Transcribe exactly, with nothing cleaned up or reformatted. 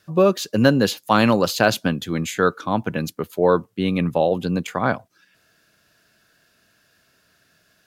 books, and then this final assessment to ensure competence before being involved in the trial.